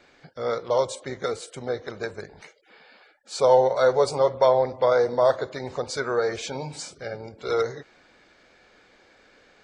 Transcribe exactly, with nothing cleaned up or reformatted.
uh, loudspeakers to make a living. So I was not bound by marketing considerations, and uh,